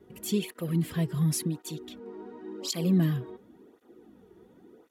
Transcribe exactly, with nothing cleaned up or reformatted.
Actif pour une fragrance mythique. Shalimar.